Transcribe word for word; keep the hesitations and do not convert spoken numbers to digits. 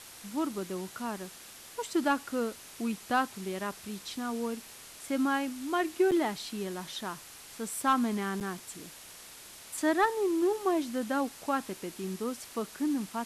vorbă de ocară. Nu știu dacă uitatul era pricina, ori se mai marghiolea și el așa, să samene a nație. Țăranii nu mai-și dădeau coate pe tindos, făcând în fața